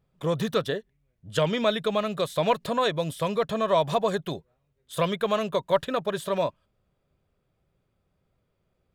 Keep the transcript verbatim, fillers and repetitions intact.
କ୍ରୋଧିତ ଯେ ଜମି ମାଲିକମାନଙ୍କ ସମର୍ଥନ ଏବଂ ସଙ୍ଗଠନର ଅଭାବ ହେତୁ ଶ୍ରମିକମାନଙ୍କ କଠିନ ପରିଶ୍ରମ